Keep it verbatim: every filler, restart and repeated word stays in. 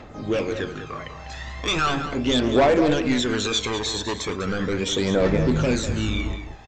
relatively bright. Anyhow, again, why do we not use a resistor? This is good to remember, just so you know again, because the